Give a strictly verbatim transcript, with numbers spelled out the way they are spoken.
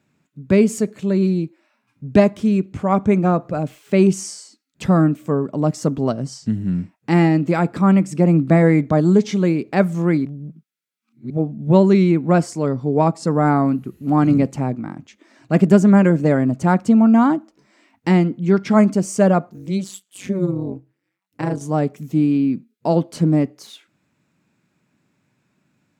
basically Becky propping up a face turn for Alexa Bliss, mm-hmm. and the Iconics getting buried by literally every woolly wrestler who walks around wanting a tag match. Like, it doesn't matter if they're in a tag team or not, and you're trying to set up these two as like the ultimate